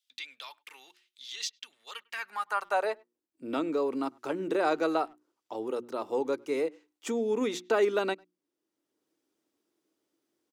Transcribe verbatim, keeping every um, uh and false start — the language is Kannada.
ಡಾಕ್ಟ್ರು ಎಷ್ಟು ಒರಟಾಗಿ ಮಾತಾಡ್ತಾರೆ. ನಂಗ್ ಅವ್ರನ್ನ ಕಂಡ್ರೆ ಆಗಲ್ಲ. ಅವ್ರ ಹತ್ರ ಹೋಗಕ್ಕೆ ಚೂರು ಇಷ್ಟ ಇಲ್ಲ ನಂಗೆ.